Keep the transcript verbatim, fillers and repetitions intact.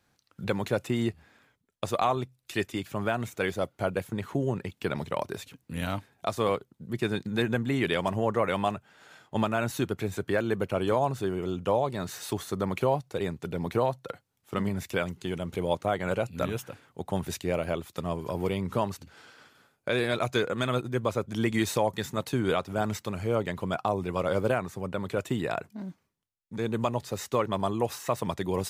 demokrati, alltså all kritik från vänster är ju så här per definition icke-demokratisk. Ja. Alltså, vilket, den blir ju det om man hårdrar det. Om man, om man är en superprincipiell libertarian så är väl dagens socialdemokrater inte demokrater. För de inskränker ju den privata äganderätten och konfiskerar hälften av, av vår inkomst. Att det, men det är bara så att det ligger i sakens natur att vänstern och högern kommer aldrig vara överens om vad demokrati är. Mm. Det, det är bara något så här störigt, men man låtsas som att det går att